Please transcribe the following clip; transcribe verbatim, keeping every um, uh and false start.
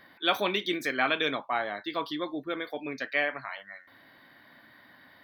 แล้วคนที่กินเสร็จแล้วแล้วเดินออกไปอ่ะที่เขาคิดว่ากูเพื่อนไม่ครบมึงจะแก้ปัญหายังไง